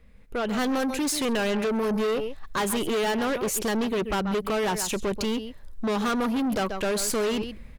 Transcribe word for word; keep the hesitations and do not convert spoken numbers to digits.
প্ৰধানমন্ত্ৰী শ্ৰী নৰেন্দ্ৰ মোদীয়ে আজি ইৰাণৰ ইছলামিক ৰিপাব্লিকৰ ৰাষ্ট্ৰপতি মহামহিম ডক্টৰ ছয়িদ